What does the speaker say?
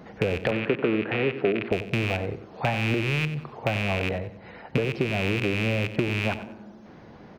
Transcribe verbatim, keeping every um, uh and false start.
Rồi trong cái tư thế phủ phục như vậy, khoan đứng, khoan ngồi dậy, đến khi nào quý vị nghe chuông nhập